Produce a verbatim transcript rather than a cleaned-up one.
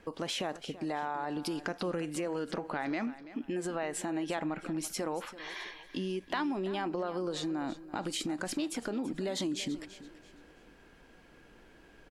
площадки для людей, которые делают руками. Называется она «Ярмарка мастеров». И там у меня была выложена обычная косметика, ну, для женщин.